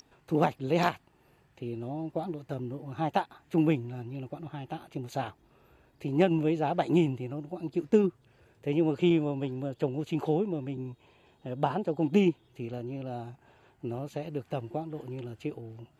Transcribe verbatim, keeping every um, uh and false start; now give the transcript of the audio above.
thu hoạch lấy hạt thì nó quãng độ tầm độ hai tạ, trung bình là như là quãng độ hai tạ trên một sào. Thì nhân với giá bảy nghìn thì nó quãng triệu tư. Thế nhưng mà khi mà mình mà trồng ngô sinh khối mà mình bán cho công ty thì là như là nó sẽ được tầm quãng độ như là triệu